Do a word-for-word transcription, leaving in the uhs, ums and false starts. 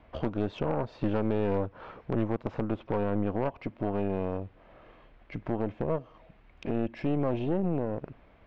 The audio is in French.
progression. Si jamais euh, au niveau de ta salle de sport il y a un miroir, tu pourrais, euh, tu pourrais le faire. Et tu imagines,